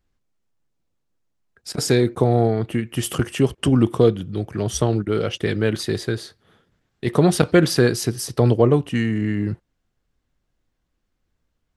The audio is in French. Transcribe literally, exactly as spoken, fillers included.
Ça, c'est quand tu, tu structures tout le code, donc l'ensemble de H T M L, C S S. Et comment s'appelle ce- ce- cet endroit-là où tu...